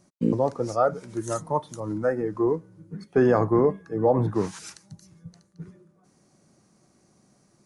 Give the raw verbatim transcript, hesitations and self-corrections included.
Cependant, Conrad devient comte dans le Nahegau, Speyergau et Wormsgau.